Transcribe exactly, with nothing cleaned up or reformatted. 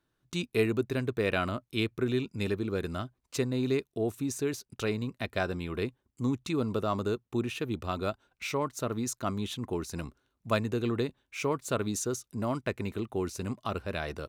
നൂറ്റി എഴുപത്തിരണ്ട് പേരാണ് ഏപ്രിലിൽ നിലവിൽ വരുന്ന ചെന്നൈയിലെ ഓഫീസേഴ്സ് ട്രെയിനിംഗ് അക്കാദമിയുടെ നൂറ്റിയൊൻപതാമത് പുരുഷ വിഭാഗ ഷോർട്ട് സർവീസ് കമ്മീഷൻ കോഴ്സിനും വനിതകളുടെ ഷോർട്ട് സർവീസസ് നോൺ ടെക്നിക്കൽ കോഴ്സിനും അർഹരായത്.